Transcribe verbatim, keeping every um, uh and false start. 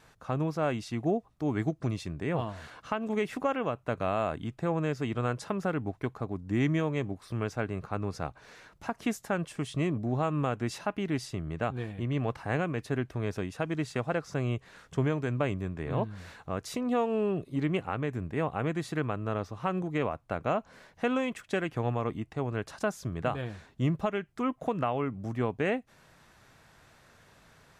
간호사이시고 또 외국분이신데요. 아. 한국에 휴가를 왔다가 이태원에서 일어난 참사를 목격하고 네 명의 목숨을 살린 간호사, 파키스탄 출신인 무함마드 샤비르 씨입니다. 네. 이미 뭐 다양한 매체를 통해서 이 샤비르 씨의 활약상이 조명된 바 있는데요. 음. 어, 친형 이름이 아메드인데요. 아메드 씨를 만나러서 한국에 왔다가 헬로윈 축제를 경험하러 이태원을 찾았습니다. 네. 인파를 뚫고 나올 무렵에